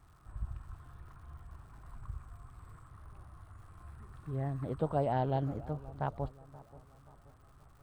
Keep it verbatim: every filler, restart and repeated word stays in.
Yan, ito kay Alan ito. Tapos